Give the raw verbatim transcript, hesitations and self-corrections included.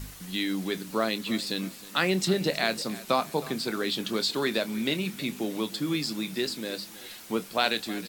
view with Brian Houston, I intend to add some thoughtful consideration to a story that many people will too easily dismiss with platitudes